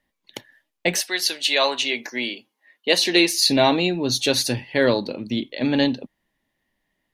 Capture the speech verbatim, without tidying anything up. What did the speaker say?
Experts of geology agree: yesterday's tsunami was just a herald of the imminent